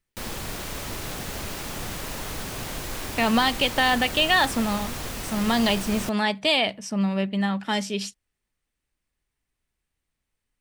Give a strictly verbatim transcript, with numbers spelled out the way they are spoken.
からマーケターだけが、その、その万が一に備えて、そのウェビナーを監視し